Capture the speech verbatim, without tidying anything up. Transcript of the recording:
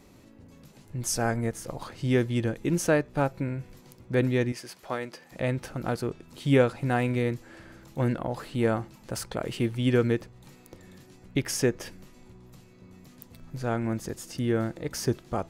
Und sagen jetzt auch hier wieder Inside Button, wenn wir dieses Point entern, also hier hineingehen. Und auch hier das gleiche wieder mit Exit. Und sagen uns jetzt hier Exit Button.